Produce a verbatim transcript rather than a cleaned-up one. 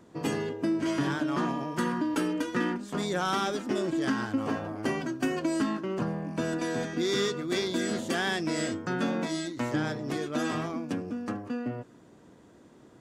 on, sweet harvest moonshine on. Yeah, the way you shine it, you're gonna be shining here long.